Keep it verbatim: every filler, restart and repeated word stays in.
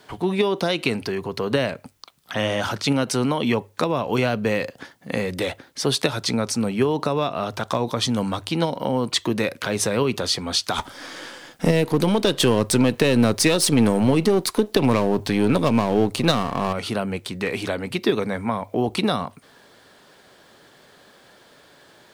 職業体験ということで、えー、はちがつのよっかは小矢部で、そしてはちがつのようかは高岡市の牧野地区で開催をいたしました。えー、子どもたちを集めて夏休みの思い出を作ってもらおうというのが、まあ大きなひらめきで、ひらめきというかね、まあ大きな